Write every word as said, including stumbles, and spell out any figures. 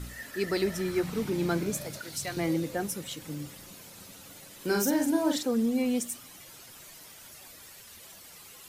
ибо люди ее круга не могли стать профессиональными танцовщиками. Но Зоя знала, что у нее есть